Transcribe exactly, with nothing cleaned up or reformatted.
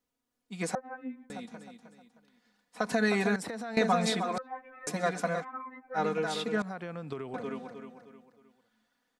이게 사탄의 일이에요. 사탄의 일은 세상의 방식으로 생각하는 나라를 실현하려는 노력으로